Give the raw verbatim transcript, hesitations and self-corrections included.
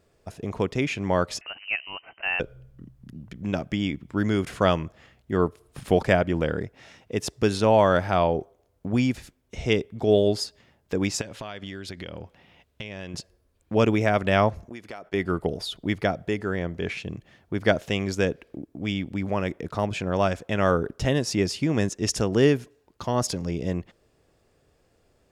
in quotation marks, not be removed from your vocabulary. It's bizarre how we've hit goals that we set five years ago, and what do we have now? We've got bigger goals. We've got bigger ambition. We've got things that we we want to accomplish in our life. And our tendency as humans is to live constantly in